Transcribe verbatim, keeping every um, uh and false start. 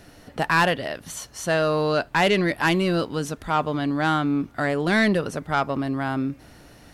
the additives. So I didn't. Re- I knew it was a problem in rum, or I learned it was a problem in rum